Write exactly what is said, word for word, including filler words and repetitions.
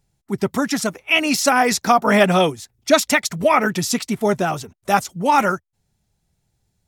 with the purchase of any size Copperhead hose. Just text WATER to sixty-four thousand. That's WATER